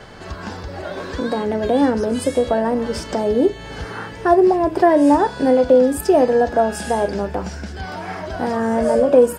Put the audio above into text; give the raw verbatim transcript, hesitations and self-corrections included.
ഇതാണ് ഇവിടെ ആംബിയൻസ് ഒക്കെ കൊള്ളാൻ എനിക്കിഷ്ടമായി. അത് മാത്രമല്ല നല്ല ടേസ്റ്റി ആയിട്ടുള്ള ബ്രോസ്റ്റഡ് ആയിരുന്നു കേട്ടോ. നല്ല ടേസ്റ്റ്